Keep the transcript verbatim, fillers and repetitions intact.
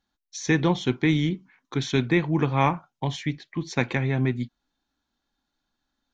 C'est dans ce pays que se déroulera ensuite toute sa carrière médicale.